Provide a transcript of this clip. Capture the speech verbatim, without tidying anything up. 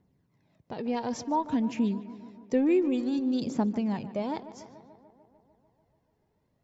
But we are a small country. Do we really need something like that?